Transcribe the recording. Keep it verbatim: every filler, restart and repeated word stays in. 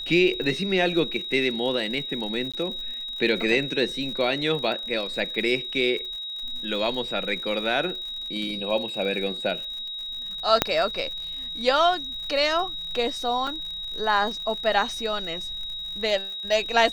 Que, decime algo que esté de moda en este momento, pero que dentro de cinco años, va, que, o sea, crees que lo vamos a recordar y nos vamos a avergonzar. Ok, ok. Yo creo que son las operaciones de, de las